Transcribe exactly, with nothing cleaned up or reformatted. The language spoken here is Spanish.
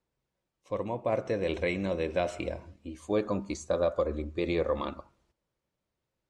Formó parte del reino de Dacia y fue conquistada por el Imperio romano.